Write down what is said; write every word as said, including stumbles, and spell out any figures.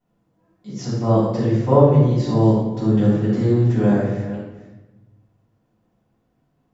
It's about thirty-four minutes' walk to Daffodil Drive.